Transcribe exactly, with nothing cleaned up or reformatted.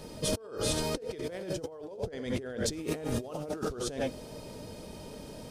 First, take advantage of our low payment guarantee and one hundred percent